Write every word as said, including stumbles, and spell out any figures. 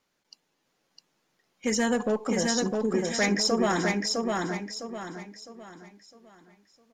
His other vocalists included Frank Solano.